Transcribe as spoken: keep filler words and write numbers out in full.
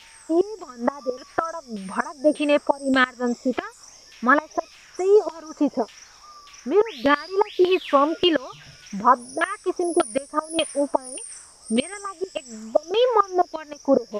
यी भन्दा धेरै तडक भडक देखिने परिमार्जनसित मलाई सच्चै अरुचि छ। मेरो गाडीलाई केही चम्किलो भद्दा किसिमको देखाउने उपाय मेरा लागि एकदमै मन नपर्ने कुरो हो।